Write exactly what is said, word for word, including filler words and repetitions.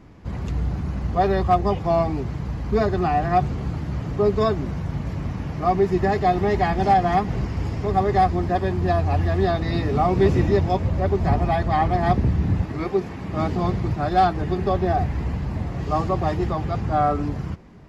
ไว้ในความครอบครองเพื่อจำหน่ายนะครับเบื้องต้นเรามีสิทธิ์จะให้การไม่ให้การก็ได้นะเพราะคำให้การคุณใช้เป็นพยานฐานการพิจารณาดีเรามีสิทธิ์ที่จะพบและปรึกษาทนายความนะครับหรือโทรปรึกษาญาติในเบื้องต้นเนี่ยเราต้องไปที่กองบังคับการ